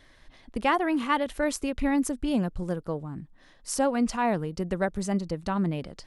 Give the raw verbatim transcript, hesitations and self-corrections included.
The gathering had at first the appearance of being a political one, so entirely did the representative dominate it.